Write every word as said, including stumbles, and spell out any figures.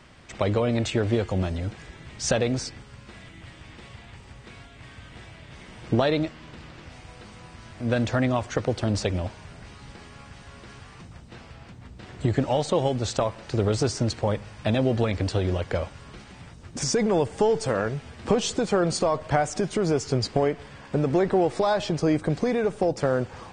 by going into your vehicle menu, Settings, Lighting, then turning off triple turn signal. You can also hold the stalk to the resistance point and it will blink until you let go. To signal a full turn, push the turn stalk past its resistance point and the blinker will flash until you've completed a full turn